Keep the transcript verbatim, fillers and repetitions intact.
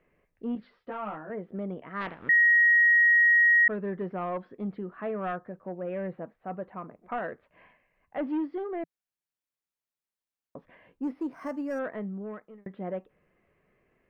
Each star is many atoms, further dissolves into hierarchical layers of subatomic parts. As you zoom in, you see heavier and more energetic.